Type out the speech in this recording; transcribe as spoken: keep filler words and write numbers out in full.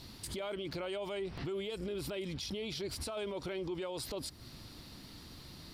Armii Krajowej był jednym z najliczniejszych w całym okręgu białostockim.